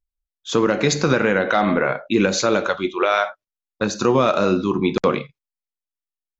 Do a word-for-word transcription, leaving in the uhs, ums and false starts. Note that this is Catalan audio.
Sobre aquesta darrera cambra i la sala capitular es troba el dormitori.